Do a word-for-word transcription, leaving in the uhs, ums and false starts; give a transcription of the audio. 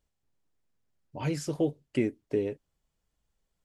アイスホッケーって、